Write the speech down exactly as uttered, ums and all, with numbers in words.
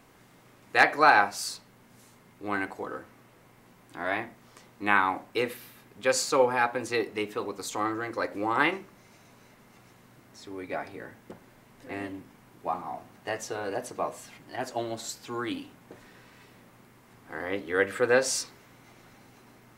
That glass, one and a quarter. All right. Now, if just so happens it they fill with a strong drink like wine, let's see what we got here. And wow, that's uh that's about th that's almost three. All right, you ready for this?